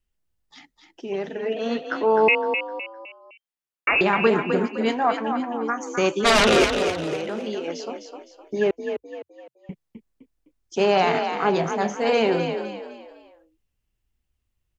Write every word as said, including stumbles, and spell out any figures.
Qué rico. Ya, bueno, bueno, estoy viendo ahora mismo una serie de bomberos y eso. Y que allá se hace